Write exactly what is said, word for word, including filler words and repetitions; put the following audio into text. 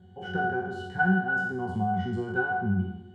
Oft gab es keinen einzigen osmanischen Soldaten nie.